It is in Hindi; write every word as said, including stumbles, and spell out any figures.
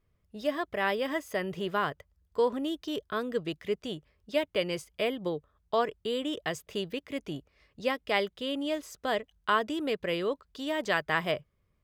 यह प्रायः संधिवात, कोहनी की अंग विकृति या टेनिस एल्बो और एड़ी अस्थि विकृति या कैल्केनियल स्पर आदि में प्रयोग किया जाता है।